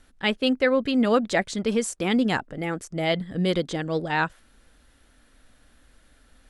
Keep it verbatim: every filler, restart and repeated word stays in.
"I think there will be no objection to his standing up," announced Ned, amid a general laugh.